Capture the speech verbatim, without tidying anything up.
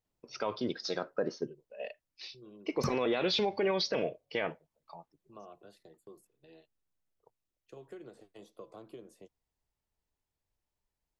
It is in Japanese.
使う筋肉違ったりするので、うん。結構そのやる種目に応じてもケアの方法が変わってきますまあ、ね。確かにそうですよね。長距離の選手と短距離の選